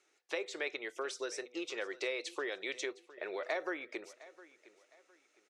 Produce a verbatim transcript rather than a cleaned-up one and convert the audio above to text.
Thanks for making your first listen each and every day. It's free on YouTube and wherever you can